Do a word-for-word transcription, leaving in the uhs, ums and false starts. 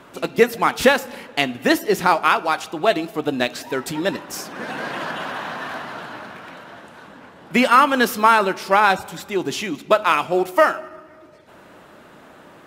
against my chest, and this is how I watched the wedding for the next thirty minutes. The ominous smiler tries to steal the shoes, but I hold firm.